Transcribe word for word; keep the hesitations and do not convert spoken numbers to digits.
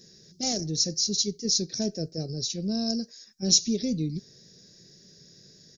parle de cette société secrète internationale inspirée du livre.